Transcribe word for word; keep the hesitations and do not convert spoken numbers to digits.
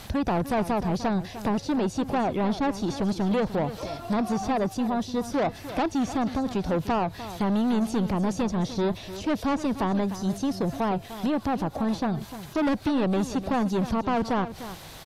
推倒在灶台上，导致煤气罐燃烧起熊熊烈火。男子吓得惊慌失措，赶紧向当局投报。两名民警赶到现场时，却发现阀门已经损坏，没有办法关上。为了避免煤气罐引发爆炸，